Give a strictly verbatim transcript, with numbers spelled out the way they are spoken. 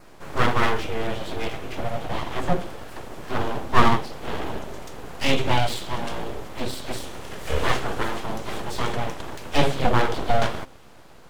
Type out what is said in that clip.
programs used to meet control that effort. Uh, but uh, age-based uh, is, is preferable for the cycle if you want to do